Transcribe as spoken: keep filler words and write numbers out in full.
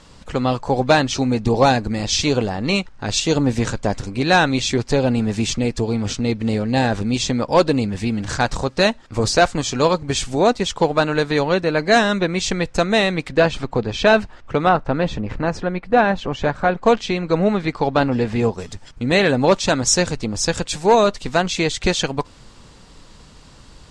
כלומר קורבן שהוא מדורג מהשיר לעני, השיר מביא חטאת רגילה, מי שיותר עני מביא שני תורים או שני בני יונה, ומי שמאוד עני מביא מנחת חוטא. והוספנו שלא רק בשבועות יש קורבן עולה ויורד, אלא גם במי שמטמא מקדש וקודשיו, כלומר טמא שנכנס למקדש או שאכל קודשים, גם הוא מביא קורבן עולה ויורד. ממילא למרות שהמסכת היא מסכת שבועות, כיוון שיש קשר ב...